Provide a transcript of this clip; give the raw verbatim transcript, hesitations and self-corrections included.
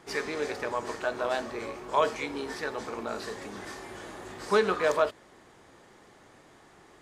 Le iniziative che stiamo portando avanti oggi iniziano per una settimana. Quello che ha fatto